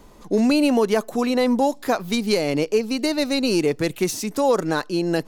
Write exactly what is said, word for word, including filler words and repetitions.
Un minimo di acquolina in bocca vi viene e vi deve venire, perché si torna in